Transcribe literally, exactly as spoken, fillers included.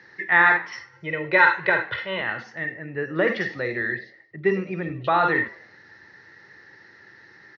act, you know, got got passed, and, and the legislators didn't even bother